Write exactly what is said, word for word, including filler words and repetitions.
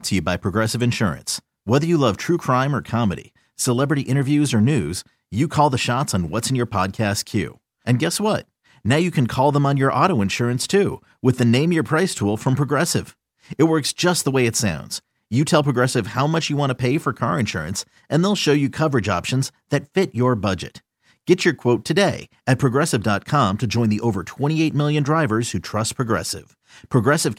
To you by Progressive Insurance. Whether you love true crime or comedy, celebrity interviews or news, you call the shots on what's in your podcast queue. And guess what? Now you can call them on your auto insurance too with the Name Your Price tool from Progressive. It works just the way it sounds. You tell Progressive how much you want to pay for car insurance, and they'll show you coverage options that fit your budget. Get your quote today at Progressive dot com to join the over twenty-eight million drivers who trust Progressive. Progressive